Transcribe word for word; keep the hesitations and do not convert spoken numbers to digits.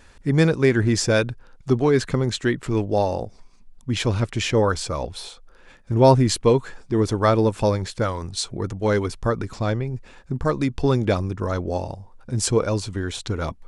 A minute later he said, "The boy is coming straight for the wall. We shall have to show ourselves." And while he spoke, there was a rattle of falling stones, where the boy was partly climbing and partly pulling down the dry wall, and so Elzevir stood up.